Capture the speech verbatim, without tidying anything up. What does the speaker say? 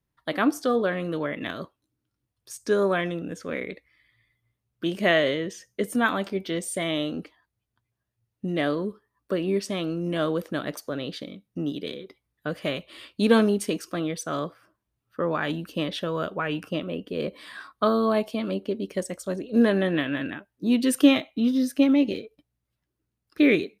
Like, I'm still learning the word no. Still learning this word. Because it's not like you're just saying no, but you're saying no with no explanation needed. Okay? You don't need to explain yourself for why you can't show up, why you can't make it. Oh, I can't make it because X Y Z. No, no, no, no, no. You just can't, you just can't make it. Period.